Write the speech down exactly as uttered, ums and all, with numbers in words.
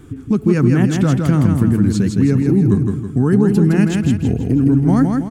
Look, we have Match dot com, for goodness sake. We have Uber. We're able to match people in remarkable